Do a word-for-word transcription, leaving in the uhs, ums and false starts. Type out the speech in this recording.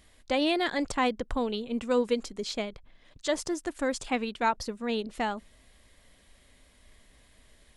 Diana untied the pony and drove into the shed, just as the first heavy drops of rain fell.